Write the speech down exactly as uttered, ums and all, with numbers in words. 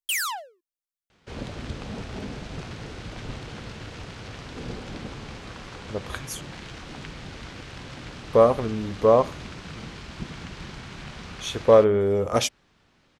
La pression. Part, le mini part. Je sais pas, le H.